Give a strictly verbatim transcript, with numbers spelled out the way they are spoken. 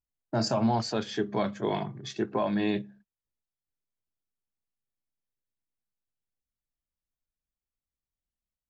Sincèrement, ça, je sais pas, tu vois. Je sais pas, mais